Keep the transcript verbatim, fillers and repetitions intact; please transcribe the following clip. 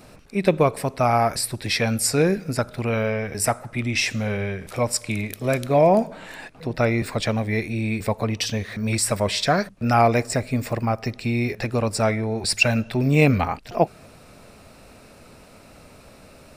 I to była kwota sto tysięcy, za które zakupiliśmy klocki Lego tutaj w Chocianowie i w okolicznych miejscowościach. Na lekcjach informatyki tego rodzaju sprzętu nie ma.